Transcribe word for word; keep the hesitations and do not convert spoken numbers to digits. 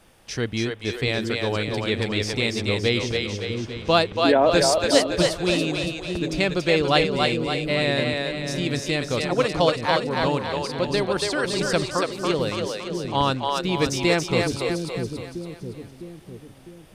tribute. The fans are going to give him a standing ovation. But the split between the Tampa Bay Lightning and Steven Stamkos, I wouldn't call it acrimonious, but there were certainly some hurt feelings on Steven Stamkos.